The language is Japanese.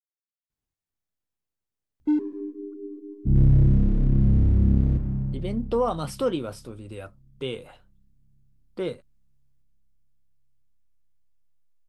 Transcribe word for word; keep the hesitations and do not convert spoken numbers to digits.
イベントは、まあ、ストーリーはストーリーでやって、で、